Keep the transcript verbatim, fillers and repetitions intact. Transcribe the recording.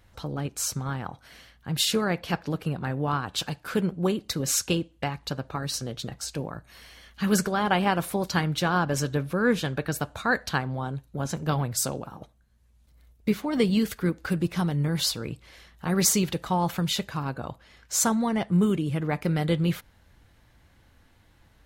polite smile. I'm sure I kept looking at my watch. I couldn't wait to escape back to the parsonage next door. I was glad I had a full-time job as a diversion because the part-time one wasn't going so well. Before the youth group could become a nursery, I received a call from Chicago. Someone at Moody had recommended me